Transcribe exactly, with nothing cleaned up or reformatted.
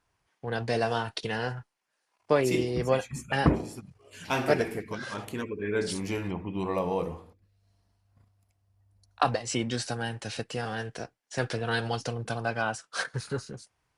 Una bella macchina, eh? Sì, Poi, sì, vol- ci sta, eh, ci sta. Anche guarda, perché con la macchina potrei raggiungere il mio futuro lavoro. vabbè, sì, giustamente, effettivamente, sempre che non è molto lontano da casa.